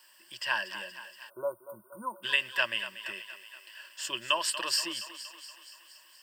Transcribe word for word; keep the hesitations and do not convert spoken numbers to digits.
Italian, letti più lentamente sul nostro sito